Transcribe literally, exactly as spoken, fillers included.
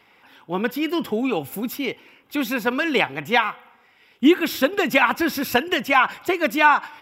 我们基督徒有福气，就是什么两个家，一个神的家，这是神的家，这个家